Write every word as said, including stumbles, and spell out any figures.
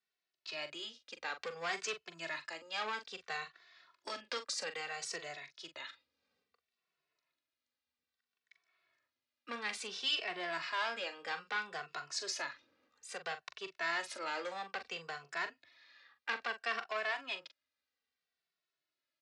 Jadi, kita pun wajib menyerahkan nyawa kita untuk saudara-saudara kita. Mengasihi adalah hal yang gampang-gampang susah, sebab kita selalu mempertimbangkan apakah orang yang